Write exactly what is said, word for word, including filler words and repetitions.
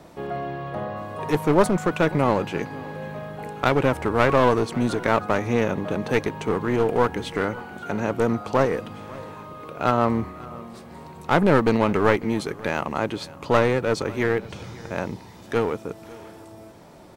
If it wasn't for technology, I would have to write all of this music out by hand and take it to a real orchestra and have them play it. Um, I've never been one to write music down. I just play it as I hear it and go with it.